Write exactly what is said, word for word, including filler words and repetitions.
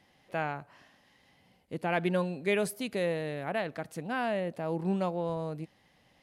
Eta, eta arabinon geroztik, e, ara, elkartzen ga, eta urrunago dit.